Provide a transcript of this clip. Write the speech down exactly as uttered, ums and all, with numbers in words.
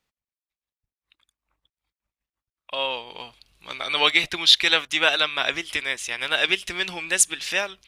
اه اه، ما انا انا واجهت مشكله في دي بقى لما قابلت ناس، يعني انا قابلت منهم ناس بالفعل